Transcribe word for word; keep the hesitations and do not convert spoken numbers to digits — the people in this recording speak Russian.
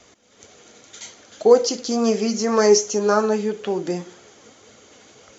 котики невидимая стена на ютубе